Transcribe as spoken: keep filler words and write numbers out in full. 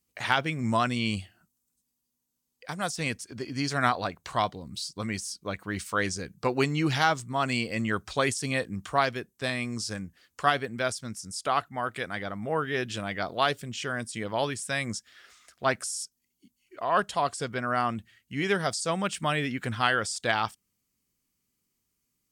having money, I'm not saying it's, th- these are not like problems. Let me like rephrase it. But when you have money and you're placing it in private things and private investments and stock market, and I got a mortgage and I got life insurance, you have all these things, like our talks have been around, you either have so much money that you can hire a staff